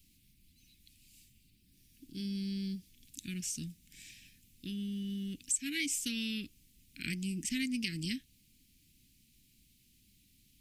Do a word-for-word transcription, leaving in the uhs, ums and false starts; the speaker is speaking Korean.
음, 알았어. 어, 살아있어. 아니, 살아있는 게 아니야?